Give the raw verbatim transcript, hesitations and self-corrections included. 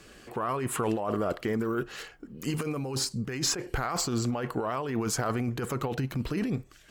Riley for a lot of that game. There were even the most basic passes Mike Riley was having difficulty completing.